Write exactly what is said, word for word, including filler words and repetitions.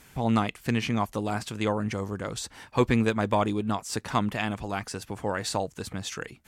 all night, finishing off the last of the orange overdose, hoping that my body would not succumb to anaphylaxis before I solved this mystery.